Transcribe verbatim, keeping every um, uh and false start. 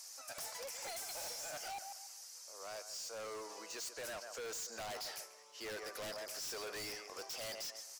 Alright, so we just spent our first night here at the glamping facility, or the tent.